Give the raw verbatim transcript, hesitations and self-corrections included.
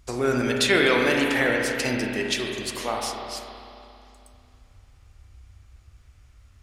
To learn the material, many parents attended their children's classes.